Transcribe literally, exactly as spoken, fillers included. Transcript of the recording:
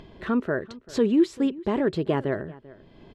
comfort, so you sleep better together.